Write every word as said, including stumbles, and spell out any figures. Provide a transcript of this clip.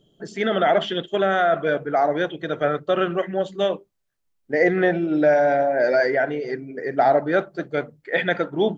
سينا ما نعرفش ندخلها ب- بالعربيات وكده، فنضطر نروح مواصلات. لان ال يعني ال- العربيات ك- احنا كجروب